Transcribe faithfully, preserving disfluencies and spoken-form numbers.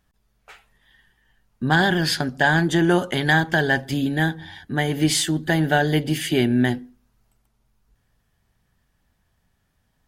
Mara Santangelo è nata a Latina ma è vissuta in Valle di Fiemme.